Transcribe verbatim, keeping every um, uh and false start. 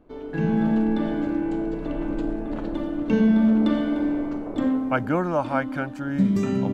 I go to the high country a